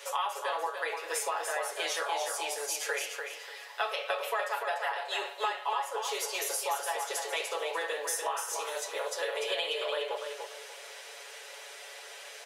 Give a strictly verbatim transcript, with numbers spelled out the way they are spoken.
Also going to work right through the slot dies is your all seasons tree. Okay, but before I talk about that, you might also choose to use the slot dies just to make little ribbon slots, you know, to be able to be hitting the label.